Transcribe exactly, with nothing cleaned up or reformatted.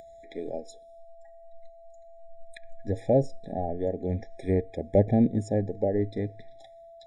it is also. The first uh, we are going to create a button inside the body text.